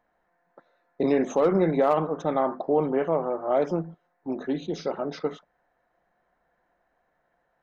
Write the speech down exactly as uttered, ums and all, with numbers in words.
In den folgenden Jahren unternahm Kohn mehrere Reisen, um griechische Handschriften